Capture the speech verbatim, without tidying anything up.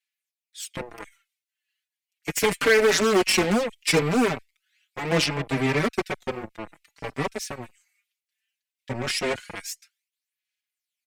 з тобою. І це вкрай важливо. Чому? Чому ми можемо довіряти такому Богу, покладатися на нього? Тому що є хрест.